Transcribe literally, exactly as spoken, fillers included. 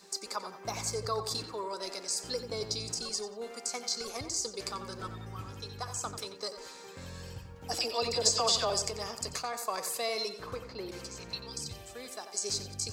to become a better goalkeeper, or are they going to split their duties, or will potentially Henderson become the number one? I think that's something that I think Ole Gunnar Solskjaer is going to have to clarify fairly quickly, because if he wants to improve that position, particularly